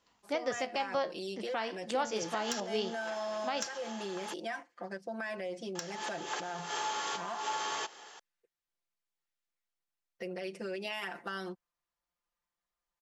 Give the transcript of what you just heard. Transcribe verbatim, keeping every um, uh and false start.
Then the second bird is fly, yours is flying away. Mine is viên bì nha chị nhá. Có cái phô mai đấy thì mới là chuẩn vào. Đó. Từng đấy thứ nha. Vâng.